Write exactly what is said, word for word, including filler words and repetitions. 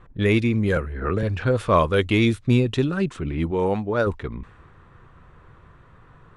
Lady Muriel and her father gave me a delightfully warm welcome.